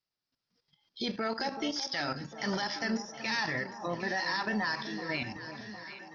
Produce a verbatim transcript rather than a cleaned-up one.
He broke up these stones and left them scattered over the Abenaki land.